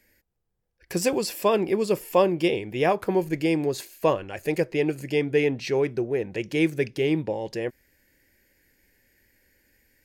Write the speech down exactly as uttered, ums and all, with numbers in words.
Because it was fun. It was a fun game. The outcome of the game was fun. I think at the end of the game, they enjoyed the win. They gave the game ball to